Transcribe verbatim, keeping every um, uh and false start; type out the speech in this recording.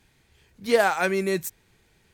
Yeah, I mean, it's